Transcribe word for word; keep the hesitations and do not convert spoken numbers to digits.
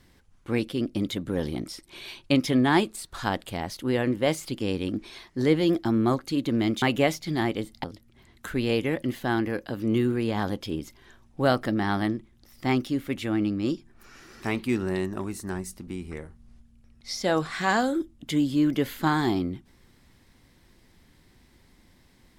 Breaking into Brilliance. In tonight's podcast, we are investigating living a multi-dimensional. My guest tonight is Alan, creator and founder of New Realities. Welcome, Alan. Thank you for joining me. Thank you, Lynn. Always nice to be here. So how do you define